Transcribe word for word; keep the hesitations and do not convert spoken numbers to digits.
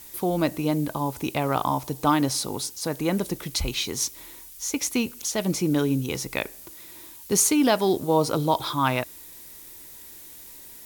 form at the end of the era of the dinosaurs, so at the end of the Cretaceous, sixty, seventy million years ago. The sea level was a lot higher.